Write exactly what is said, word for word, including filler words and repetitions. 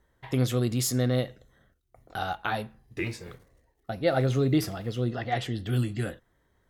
acting is really decent in it. Uh, I decent. Like yeah, like it's really decent. Like it's really like actually it's really good.